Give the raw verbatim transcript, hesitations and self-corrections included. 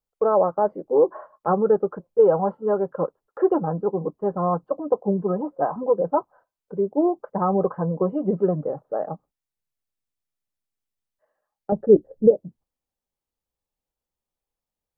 돌아와 가지고 아무래도 그때 영어 실력에 거 크게 만족을 못해서 쪼금 더 공부를 했어요, 한국에서. 그리고 그다음으로 간 곳이 뉴질랜드였어요. 아 그 네.